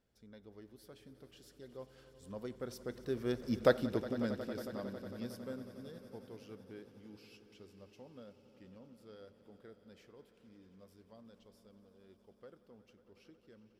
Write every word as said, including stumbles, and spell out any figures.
Województwa Świętokrzyskiego z nowej perspektywy i taki dokument jest nam niezbędny po to, żeby już przeznaczone pieniądze, konkretne środki nazywane czasem kopertą czy koszykiem